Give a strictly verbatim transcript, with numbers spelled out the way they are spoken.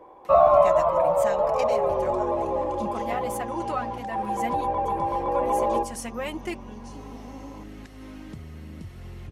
Cada Corrinzauc e ben ritrovati. Un cordiale saluto anche da Luisa Nitti con il servizio seguente.